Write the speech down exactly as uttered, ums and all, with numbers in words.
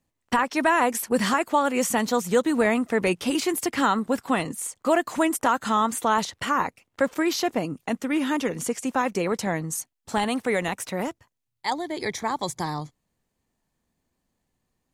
Pack your bags with high-quality essentials you'll be wearing for vacations to come with Quince. Go to quince.com slash pack for free shipping and three sixty-five day returns. Planning for your next trip? Elevate your travel style